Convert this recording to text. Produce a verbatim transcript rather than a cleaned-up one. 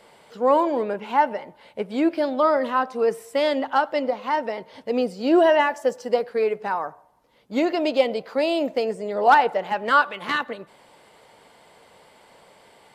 throne room of heaven, if you can learn how to ascend up into heaven, that means you have access to that creative power. You can begin decreeing things in your life that have not been happening.